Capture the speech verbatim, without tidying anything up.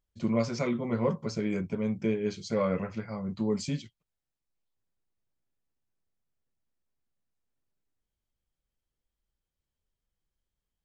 Si tú no haces algo mejor, pues evidentemente eso se va a ver reflejado en tu bolsillo.